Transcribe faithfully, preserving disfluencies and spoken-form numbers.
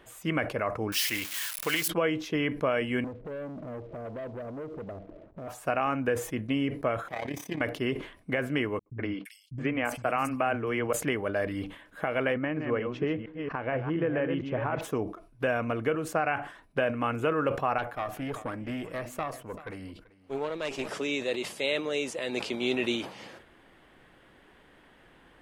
سیمه کې راټول شي. پولیس وایي چې په یونیفورم او ساده جامو کې به افسران د سیدنی په ښاري سیمه کې غزمې وکړي. ځینې افسران به لوی وسلې ولري. ښاغلی مینز وایي چې هغه هیله لري چې هر څوک د ملګرو سره د نمانځلو لپاره کافي خوندي احساس وکړي. We want to make it clear that if families and the community